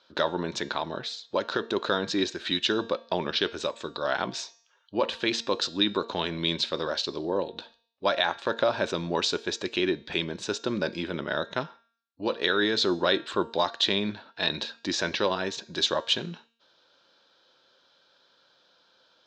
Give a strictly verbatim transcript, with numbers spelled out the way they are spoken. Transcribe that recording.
governments and commerce, why cryptocurrency is the future but ownership is up for grabs, what Facebook's Libra coin means for the rest of the world, why Africa has a more sophisticated payment system than even America, what areas are ripe for blockchain and decentralized disruption.